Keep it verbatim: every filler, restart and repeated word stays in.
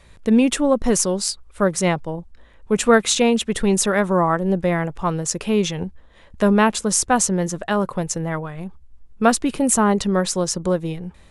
The mutual epistles, for example, which were exchanged between Sir Everard and the Baron upon this occasion, though matchless specimens of eloquence in their way, must be consigned to merciless oblivion.